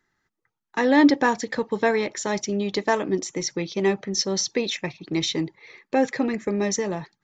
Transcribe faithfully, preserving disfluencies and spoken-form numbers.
I learned about a couple very exciting new developments this week in open source speech recognition, both coming from Mozilla.